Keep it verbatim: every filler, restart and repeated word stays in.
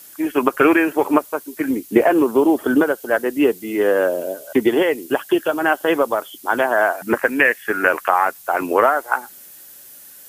يوسف بكالوريوس وخمسطاش تلميذ، لانه ظروف المدرسه الاعداديه بسيدي الهاني الحقيقه معناها صعيبه برشا، معناها ما سمعش القاعات تاع المرافعه،